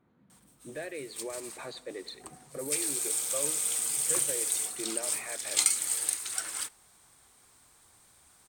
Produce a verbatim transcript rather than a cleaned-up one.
That is one possibility, but we would both prefer it to not happen.